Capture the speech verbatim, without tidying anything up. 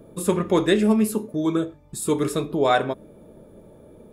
sobre o poder de Homi Sukuna e sobre o Santuário.